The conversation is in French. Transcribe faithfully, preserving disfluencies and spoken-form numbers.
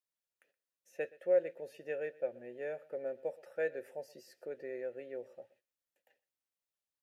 Cette toile est considérée par Meyer comme un portrait de Francisco de Rioja.